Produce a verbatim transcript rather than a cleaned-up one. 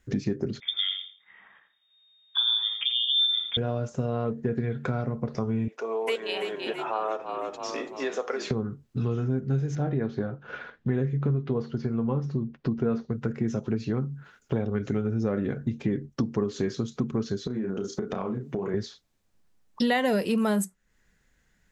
veintisiete los esperaba hasta de tener carro, apartamento, eh, viajar, sí, y esa presión no es nece- necesaria, o sea, mira que cuando tú vas creciendo más, tú, tú te das cuenta que esa presión realmente no es necesaria y que tu proceso es tu proceso y es respetable por eso. Claro, y más